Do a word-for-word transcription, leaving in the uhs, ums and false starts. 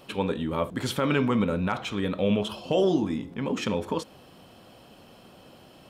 one that you have, because feminine women are naturally and almost wholly emotional, of course.